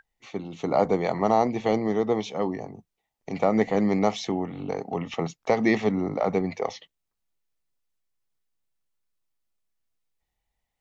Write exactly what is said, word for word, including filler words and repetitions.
في ال- في الادب يعني. ما انا عندي في علم الرياضه مش قوي يعني. انت عندك علم النفس وال... والفلسفه، بتاخدي ايه في الادب انت اصلا؟